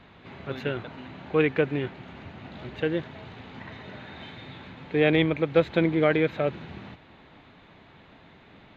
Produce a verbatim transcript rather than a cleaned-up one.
अच्छा, कोई दिक्कत नहीं है। अच्छा जी, तो यानी मतलब दस टन की गाड़ी और सात